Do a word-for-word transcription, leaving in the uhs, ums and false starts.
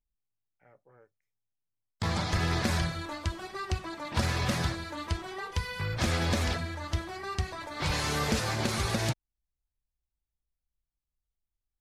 at work.